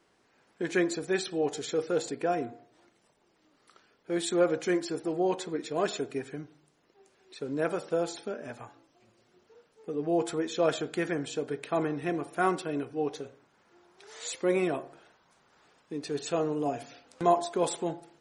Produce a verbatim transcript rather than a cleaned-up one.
Who drinks of this water shall thirst again. Whosoever drinks of the water which I shall give him shall never thirst for ever. But the water which I shall give him shall become in him a fountain of water, springing up into eternal life. Mark's Gospel,